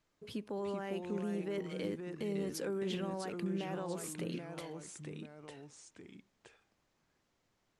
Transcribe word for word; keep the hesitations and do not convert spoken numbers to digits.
people, people like leave it, leave it, it in its original, in its like original, metal, like, state. metal state. Metal state.